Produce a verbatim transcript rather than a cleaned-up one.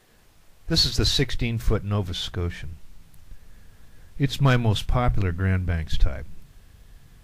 This is the sixteen foot Nova Scotian. It's my most popular Grand Banks type.